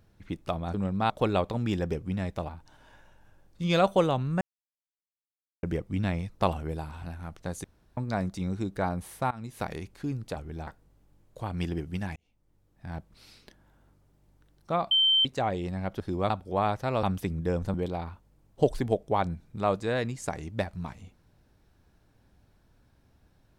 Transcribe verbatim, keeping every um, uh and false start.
ผิดต่อมาจำนวนมากคนเราต้องมีระเบียบวินัยตลอดจริงๆแล้วคนเราไม่ระเบียบวินัยตลอดเวลานะครับแต่สิ่งที่ต้องการจริงก็คือการสร้างนิสัยขึ้นจากเวลาความมีระเบียบวินัยนะครับก็วิจัยนะครับจะคือว่าบอกว่าถ้าเราทำสิ่งเดิมทำเวลาหกสิบหกวันเราจะได้นิสัยแบบใหม่